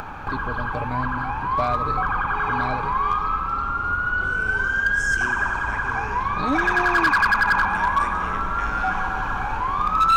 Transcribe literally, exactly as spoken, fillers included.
Tipo con tu hermana, tu padre, tu madre. Eh, sí, la verdad que... ¡Ah!